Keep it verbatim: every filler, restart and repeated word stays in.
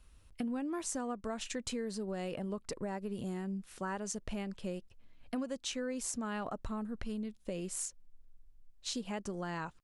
And when Marcella brushed her tears away and looked at Raggedy Ann, flat as a pancake, and with a cheery smile upon her painted face, she had to laugh.